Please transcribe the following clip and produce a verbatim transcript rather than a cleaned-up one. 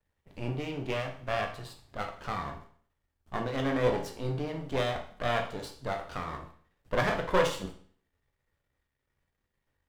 indian gap baptist dot com. On the internet, it's indian gap baptist dot com. But I have a question.